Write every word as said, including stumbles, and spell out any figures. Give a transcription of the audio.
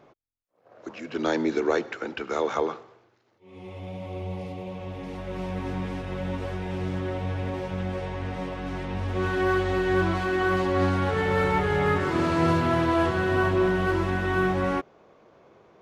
Would you deny me the right to enter Valhalla?